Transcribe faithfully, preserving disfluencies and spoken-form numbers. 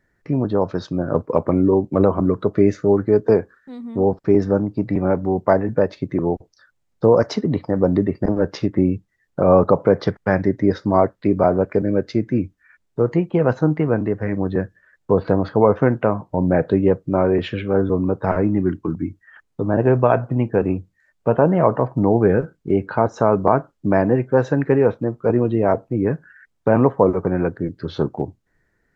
थी मुझे ऑफिस में। अब अपन लोग मतलब हम लोग तो फेज फोर के थे, हम्म हम्म वो फेज वन की थी, मतलब वो पायलट बैच की थी वो। तो अच्छी थी दिखने, बंदी दिखने में अच्छी थी, अ, कपड़े अच्छे पहनती थी, स्मार्ट थी, बात बात करने में अच्छी थी। तो ठीक है, पसंद थी बंदी भाई मुझे। तो उस टाइम उसका बॉयफ्रेंड था, और मैं तो ये अपना रिलेशनशिप वाले जोन में था ही नहीं बिल्कुल भी। तो मैंने कभी बात भी नहीं करी। पता नहीं आउट ऑफ नोवेयर एक आध साल बाद मैंने रिक्वेस्ट सेंड करी, उसने करी, मुझे याद नहीं है, पर हम लोग फॉलो करने लग गए एक दूसरे को।